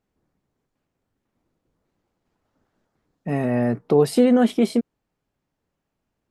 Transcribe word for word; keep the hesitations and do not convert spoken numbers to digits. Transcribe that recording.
えーっと、お尻の引き締め